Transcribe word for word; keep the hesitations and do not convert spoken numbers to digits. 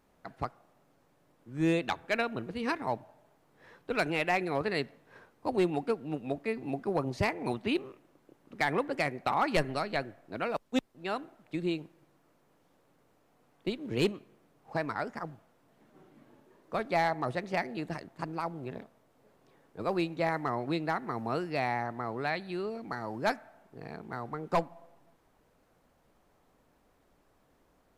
gặp Phật ghê, đọc cái đó mình mới thấy hết hồn. Tức là Ngài đang ngồi thế này, có nguyên một cái một, một cái một cái quần sáng màu tím, càng lúc nó càng tỏ dần tỏ dần. Rồi đó là nguyên một nhóm chư thiên tím rịm, khoai mỡ không, có cha màu sáng sáng như thanh long vậy đó, rồi có nguyên cha màu nguyên đám màu mỡ gà, màu lá dứa, màu gất, màu măng cục.